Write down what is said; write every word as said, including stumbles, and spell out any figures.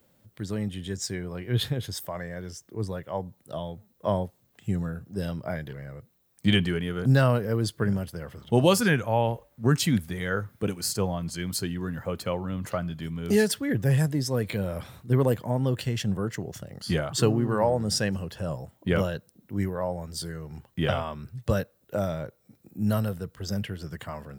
Brazilian Jiu-Jitsu. Like it was, it was just funny. I just was like, I'll I'll I'll humor them. I didn't do any of it. You didn't do any of it? No, it was pretty much there for the Well, wasn't it all, weren't you there, but it was still on Zoom, so you were in your hotel room trying to do moves? Yeah, it's weird. They had these like, uh, they were like on location virtual things. Yeah. So we were all in the same hotel, yep. but we were all on Zoom. Yeah. Um, but uh, none of the presenters of the conference